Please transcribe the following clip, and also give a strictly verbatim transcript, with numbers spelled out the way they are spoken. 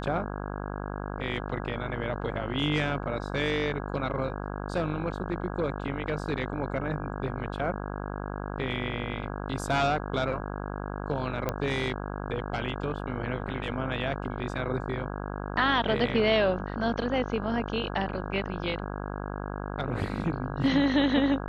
chat, eh, porque en la nevera pues había para hacer con arroz. O sea, un almuerzo típico aquí en mi casa sería como carne desmechar, eh, guisada, claro, con arroz de, de palitos, me imagino que le llaman allá, aquí le dicen arroz de fideo. Ah, arroz de Eh, fideos. Nosotros le decimos aquí arroz guerrillero. arroz guerrillero.